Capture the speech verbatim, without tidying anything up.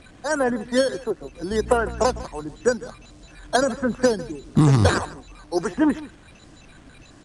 انا اللي بدي اللي طالب ترشح واللي بتنجح انا باش نساندو وندعمو وباش نمشي